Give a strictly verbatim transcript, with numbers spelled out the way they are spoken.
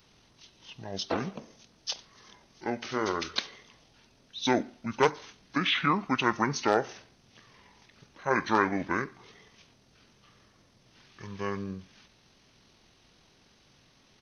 Smells good. Okay. So, we've got fish here, which I've rinsed off. Had it dry a little bit. And then